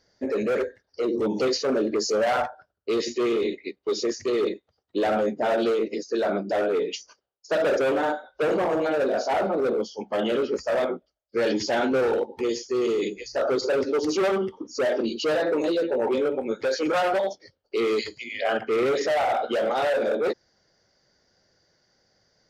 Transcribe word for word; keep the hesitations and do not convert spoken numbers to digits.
entender el contexto en el que se da este, pues este lamentable, este lamentable hecho. Esta persona toma una de las armas de los compañeros que estaban realizando este, esta puesta a disposición, se atrinchera con ella, como bien lo comenté hace un rato, eh, ante esa llamada de emergencia.